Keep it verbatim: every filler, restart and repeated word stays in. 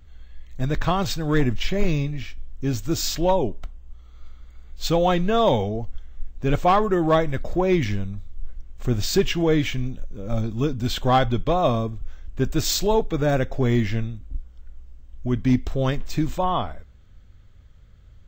And the constant rate of change is the slope. So I know that if I were to write an equation for the situation uh, described above, that the slope of that equation would be zero point two five.